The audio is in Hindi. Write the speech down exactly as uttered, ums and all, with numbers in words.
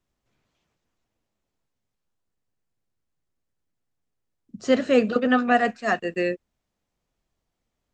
सिर्फ एक दो के नंबर अच्छे आते थे।